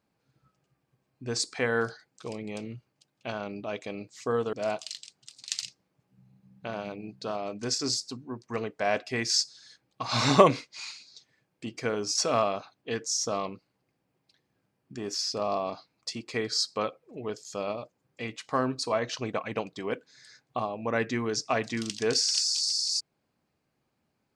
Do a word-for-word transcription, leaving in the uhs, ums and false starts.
this pair going in, and I can further that. And uh, this is the really bad case um, because uh, it's um, this uh, T case but with uh, H perm, so I actually don't, I don't do it. Um, what I do is I do this